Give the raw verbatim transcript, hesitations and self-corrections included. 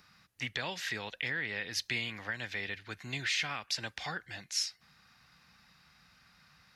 The Belfield area is being renovated with new shops and apartments.